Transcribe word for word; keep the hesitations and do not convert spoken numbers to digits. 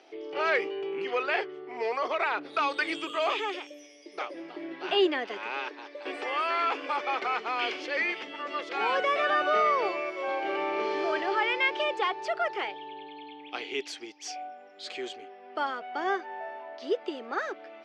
এই কি বললে মনোহরা দাও দেখি দুটো দাও এই নাও দাদা সেই পুরনো শাল ও দাদা বাবু মনোহরা না খেয়ে যাচ্ছ কোথায় I hate sweets excuse me বাবা কি দিমাগ